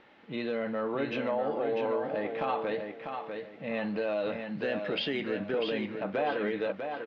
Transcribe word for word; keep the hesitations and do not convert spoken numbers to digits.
either an original, either an original or a copy, a copy and, uh, and then proceed with building a battery that